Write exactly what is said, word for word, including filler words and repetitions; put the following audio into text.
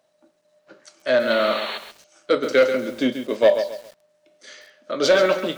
En uh, het betreffende tuut bevat. Nou, dan zijn we nog niet